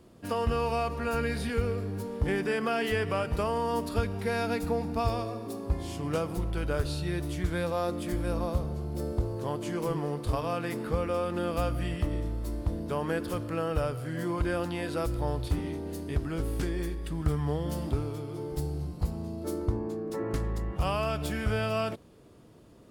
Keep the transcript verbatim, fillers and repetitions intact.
T'en auras plein les yeux et des maillets battants entre cœur et compas. Sous la voûte d'acier tu verras, tu verras, quand tu remonteras les colonnes ravies, d'en mettre plein la vue aux derniers apprentis et bluffer tout le monde. Ah, tu verras.